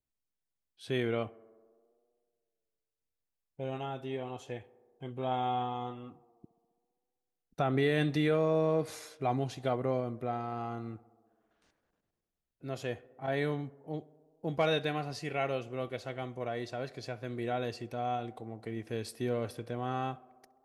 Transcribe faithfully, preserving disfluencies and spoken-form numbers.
Sí, bro. Pero nada, tío, no sé. En plan. También, tío, uf, la música, bro. En plan. No sé. Hay un, un, un par de temas así raros, bro, que sacan por ahí, ¿sabes? Que se hacen virales y tal. Como que dices, tío, este tema.